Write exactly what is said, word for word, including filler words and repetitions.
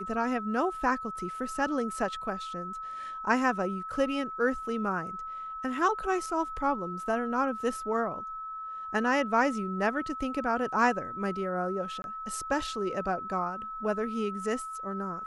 that I have no faculty for settling such questions. I have a Euclidean earthly mind, and how could I solve problems that are not of this world? And I advise you never to think about it either, my dear Alyosha, especially about God, whether he exists or not.